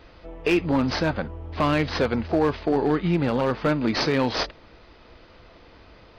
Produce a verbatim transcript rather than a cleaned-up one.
eight one seven, five seven four four or email our friendly sales